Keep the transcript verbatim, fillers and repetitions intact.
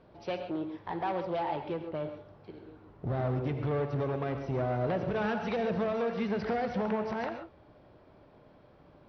checked me, and that was where I gave birth to the baby. Wow, we give glory to God Almighty. Uh, let's put our hands together for our Lord Jesus Christ one more time.